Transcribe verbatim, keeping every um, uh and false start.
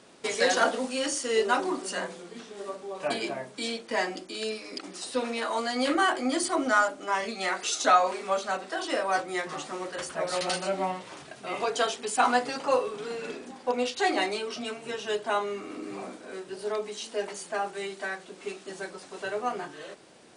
Wiesz, a drugi jest na górce. Tak, I, tak. I ten, i w sumie one nie, ma, nie są na, na liniach strzału i można by też je ładnie jakoś tam odrestaurować. Tak, drogą... Chociażby same tylko y, pomieszczenia, nie? Już nie mówię, że tam y, zrobić te wystawy i tak tu pięknie zagospodarowane.